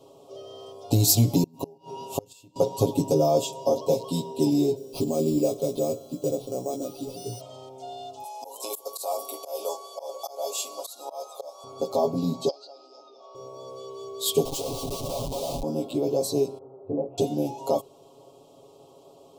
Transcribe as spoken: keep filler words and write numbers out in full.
तीसरी टीम को फर्शी पत्थर की तलाश और तहकीक के लिए शुमाली इलाका जात की तरफ रवाना किया गया। मुख्तलिफ अक़साम की टाइलों और आराइशी मसनूआत का तकाबली जायजा लिया गया। स्ट्रक्चर होने की वजह से सिलेक्शन में काफी